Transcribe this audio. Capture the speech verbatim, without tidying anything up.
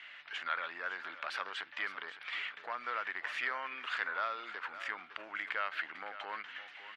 Es una realidad desde el pasado septiembre, cuando la Dirección General de Función Pública firmó con